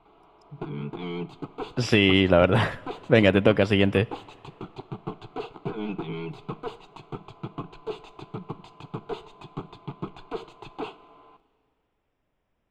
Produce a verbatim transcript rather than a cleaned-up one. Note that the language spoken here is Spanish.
Sí, la verdad. Venga, te toca, siguiente.